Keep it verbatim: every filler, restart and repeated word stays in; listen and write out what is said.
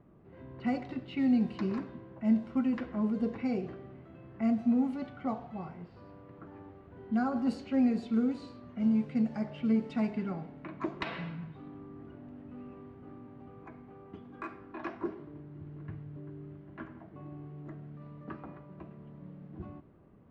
Take the tuning key and put it over the peg and move it clockwise. Now the string is loose and you can actually take it off.